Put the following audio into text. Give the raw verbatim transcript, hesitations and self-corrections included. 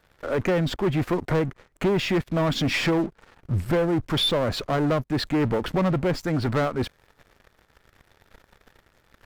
Again, squidgy foot peg, gear shift nice and short, very precise. I love this gearbox. One of the best things about this